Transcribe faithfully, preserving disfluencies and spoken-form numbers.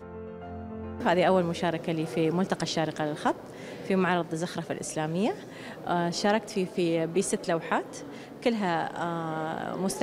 هذه أول مشاركة لي في ملتقى الشارقة للخط في معرض الزخرفة الإسلامية. شاركت فيه في بست لوحات كلها مستوى